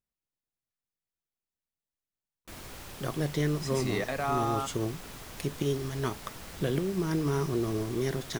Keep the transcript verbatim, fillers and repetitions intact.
Dok la ten romo no chung kipin manok lalu man ma ono mero cha